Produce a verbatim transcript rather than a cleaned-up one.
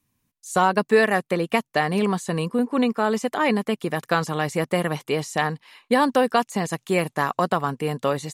Saaga pyöräytteli kättään ilmassa niin kuin kuninkaalliset aina tekivät kansalaisia tervehtiessään ja antoi katseensa kiertää Otavantien toisesta